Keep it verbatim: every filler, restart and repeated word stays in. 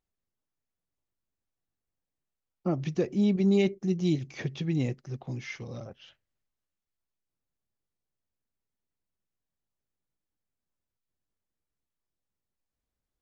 Ha, bir de iyi bir niyetli değil, kötü bir niyetli konuşuyorlar.